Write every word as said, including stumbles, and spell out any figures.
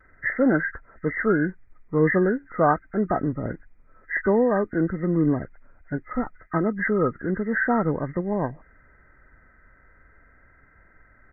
Finished, the three, Rosalie, Trot, and Button-Bright, stole out into the moonlight and crept unobserved into the shadow of the wall.